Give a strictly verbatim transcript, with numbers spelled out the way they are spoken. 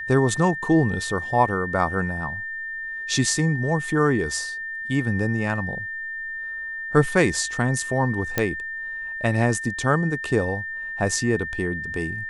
There was no coolness or hauteur about her now. She seemed more furious even than the animal. Her face transformed with hate, and as determined to kill as he had appeared to be.